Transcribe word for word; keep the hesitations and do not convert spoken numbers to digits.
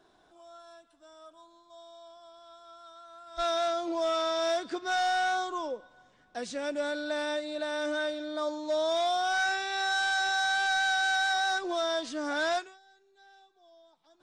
الله أكبر أشهد أن لا إله إلا الله وأشهد